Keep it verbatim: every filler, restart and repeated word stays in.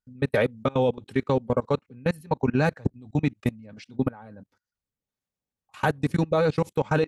متعب بقى وابو تريكه وبركات، الناس دي ما كلها كانت نجوم الدنيا مش نجوم العالم. حد فيهم بقى شفته حاله